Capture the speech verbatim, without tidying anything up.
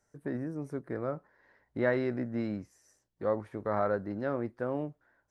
Você fez isso, não sei o que lá. E aí ele diz, e o Agostinho Carrara diz, não, então.